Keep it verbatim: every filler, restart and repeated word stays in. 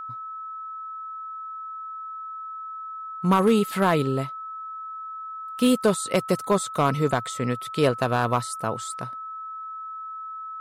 Marie Fraille. Kiitos, ettet koskaan hyväksynyt kieltävää vastausta.